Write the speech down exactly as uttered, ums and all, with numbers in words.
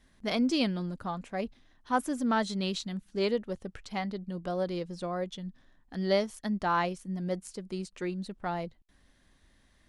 The Indian, on the contrary, has his imagination inflated with the pretended nobility of his origin, and lives and dies in the midst of these dreams of pride.